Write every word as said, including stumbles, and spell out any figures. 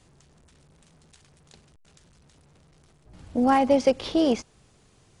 Why, there's a key.